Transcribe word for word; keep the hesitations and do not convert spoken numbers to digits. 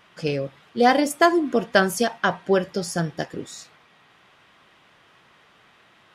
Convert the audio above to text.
apogeo le ha restado importancia a Puerto Santa Cruz.